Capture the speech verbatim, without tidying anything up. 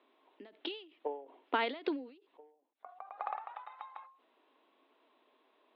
नक्की? हो. पाहिलाय तू मूवी?